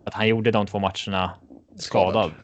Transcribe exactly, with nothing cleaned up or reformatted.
att han gjorde de två matcherna skadad.